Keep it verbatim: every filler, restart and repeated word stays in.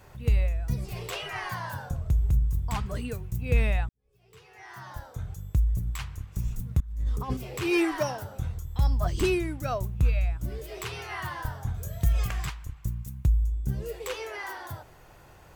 Yeah. Who's your hero? I'm the hero. Yeah. I'm the hero. I'm the hero. Yeah. Who's your hero?